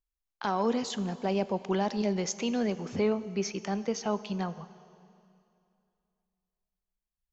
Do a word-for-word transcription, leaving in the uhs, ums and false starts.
Ahora es una playa popular y el destino de buceo visitantes a Okinawa.